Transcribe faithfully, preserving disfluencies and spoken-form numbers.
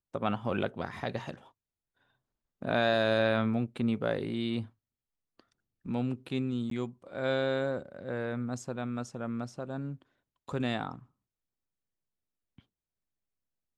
طب انا هقول لك بقى حاجة حلوة. آه ممكن يبقى ايه؟ ممكن يبقى آه مثلا مثلا مثلا قناع.